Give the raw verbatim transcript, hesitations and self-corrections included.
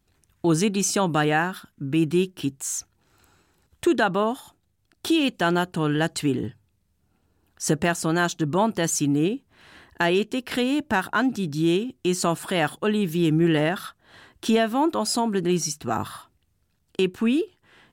aux éditions Bayard, B D Kids. Tout d'abord, qui est Anatole Latwille? Ce personnage de bande dessinée a été créé par Anne Didier et son frère Olivier Muller, qui inventent ensemble des histoires. Et puis,